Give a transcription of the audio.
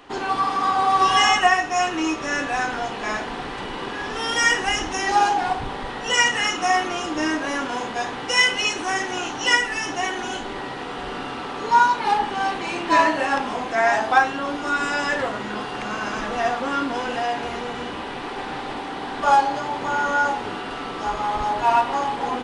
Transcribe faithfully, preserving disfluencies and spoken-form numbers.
Paloma